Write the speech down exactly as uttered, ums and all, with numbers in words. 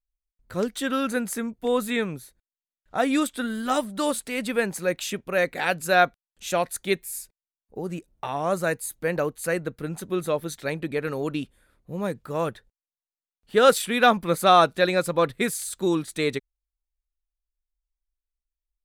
Culturals and symposiums. I used to love those stage events like Shipwreck, AdsApp, Short Skits. Oh, the hours I'd spend outside the principal's office trying to get an O D. Oh my god. Here's Sriram Prasad telling us about his school stage.